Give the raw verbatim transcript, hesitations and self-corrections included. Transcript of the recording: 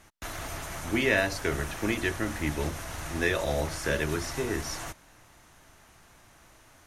We asked over twenty different people, and they all said it was his.